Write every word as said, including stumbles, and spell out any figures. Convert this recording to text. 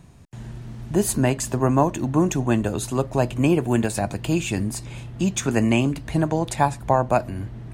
This makes the remote Ubuntu windows look like native Windows applications, each with a named pinnable taskbar button.